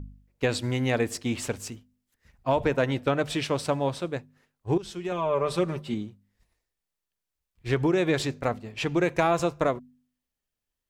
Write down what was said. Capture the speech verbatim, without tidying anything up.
ke změně lidských srdcí. A opět ani to nepřišlo samo o sobě. Hus udělal rozhodnutí, že bude věřit pravdě, že bude kázat pravdu.